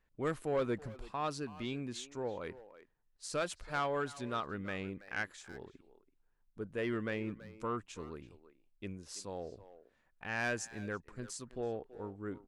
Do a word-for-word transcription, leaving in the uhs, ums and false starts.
Wherefore, the composite being destroyed, such powers do not remain actually, but they remain virtually in the soul, as in their principle or root.